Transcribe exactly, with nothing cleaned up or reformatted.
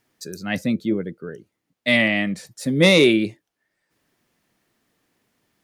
And I think you would agree. And to me,